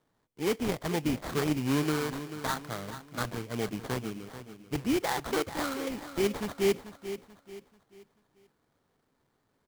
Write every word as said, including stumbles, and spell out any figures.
Looking at M L B Trade Rumors dot com, not the M L B Trade Rumors. If you guys are interested